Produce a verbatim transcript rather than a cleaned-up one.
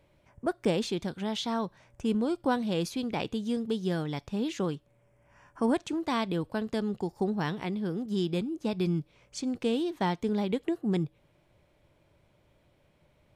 Bất kể sự thật ra sao, thì mối quan hệ xuyên Đại Tây Dương bây giờ là thế rồi. Hầu hết chúng ta đều quan tâm cuộc khủng hoảng ảnh hưởng gì đến gia đình, sinh kế và tương lai đất nước mình.